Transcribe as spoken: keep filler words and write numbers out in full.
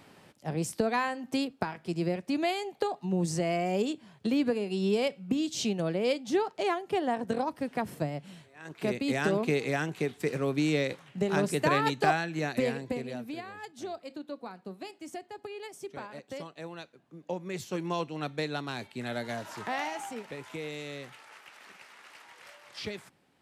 ristoranti, parchi divertimento, musei, librerie, bici noleggio e anche l'Hard Rock Caffè. Anche, e, anche, e anche ferrovie, dello anche Stato, Trenitalia per, e anche per le il viaggio cose. E tutto quanto. ventisette aprile si cioè, parte. È, son, è una, ho messo in moto una bella macchina, ragazzi. Eh sì. Perché c'è